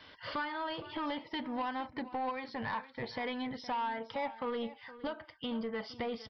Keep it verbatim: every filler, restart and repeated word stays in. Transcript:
Finally he lifted one of the boards and after setting it aside carefully looked into the space